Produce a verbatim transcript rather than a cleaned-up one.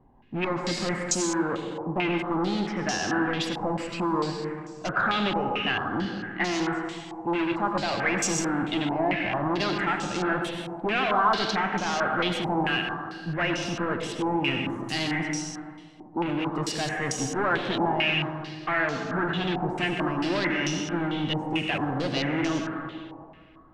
You're supposed to bend the knee to them. You're supposed to accommodate them. And, you know, we talk about racism in America, and we don't talk about, you know, you're not allowed to talk about racism that white people experience. And, you know, we've discussed this before, Kit and I are one hundred percent the minority in the state that we live in. We don't